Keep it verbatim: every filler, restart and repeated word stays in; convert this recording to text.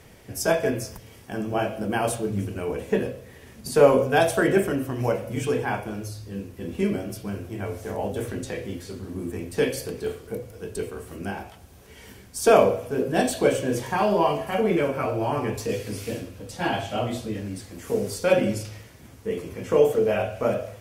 in seconds, and the mouse wouldn't even know what hit it. So that's very different from what usually happens in, in humans when, you know, there are all different techniques of removing ticks that differ, that differ from that. So the next question is, how long, how do we know how long a tick has been attached? Obviously in these controlled studies, they can control for that, but